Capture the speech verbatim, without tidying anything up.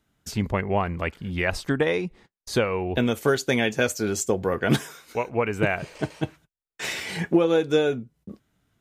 sixteen point one like yesterday. So, and the first thing I tested is still broken. What what is that? Well, the, the